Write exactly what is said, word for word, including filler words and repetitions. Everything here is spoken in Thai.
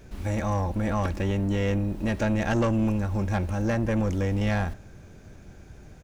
ไม่ออกไม่ออกใจเย็นๆเนี่ยตอนนี้อารมณ์มึงอะหุนหันพลันแล่นไปหมดเลยเนี่ย